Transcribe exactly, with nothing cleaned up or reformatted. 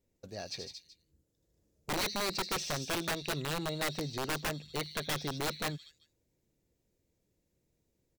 વધ્યા છે. ઉલ્લેખનીય છે કે સેન્ટ્રલ બેન્કે મે મહિનાથી ઝીરો પોઈન્ટ એક ટકાથી બે પોઈન્ટ